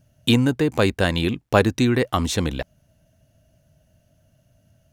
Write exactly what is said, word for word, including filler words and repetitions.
ഇന്നത്തെ പൈത്താനിയിൽ പരുത്തിയുടെ അംശമില്ല.